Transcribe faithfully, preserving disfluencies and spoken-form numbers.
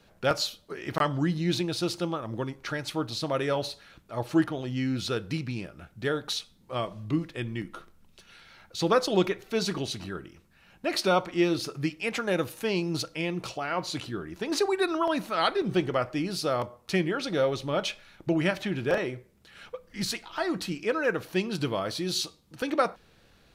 That's if I'm reusing a system and I'm going to transfer it to somebody else, I'll frequently use uh, D B N, Derek's uh, Boot and Nuke. So that's a look at physical security. Next up is the Internet of Things and cloud security. Things that we didn't really, th I didn't think about these uh, ten years ago as much, but we have to today. You see, IoT, Internet of Things devices, think about